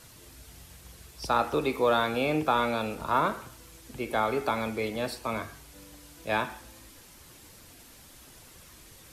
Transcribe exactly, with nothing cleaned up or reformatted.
satu dikurangin tangan A dikali tangan B nya setengah ya.